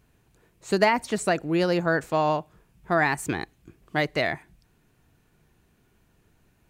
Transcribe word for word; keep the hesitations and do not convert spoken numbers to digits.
So that's just like really hurtful harassment right there.